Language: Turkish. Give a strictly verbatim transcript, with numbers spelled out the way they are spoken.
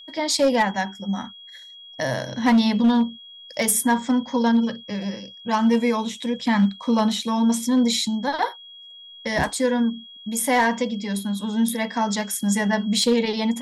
şey geldi aklıma. Ee, hani bunun esnafın kullanıl e, randevuyu oluştururken kullanışlı olmasının dışında e, atıyorum bir seyahate gidiyorsunuz, uzun süre kalacaksınız ya da bir şehire yeni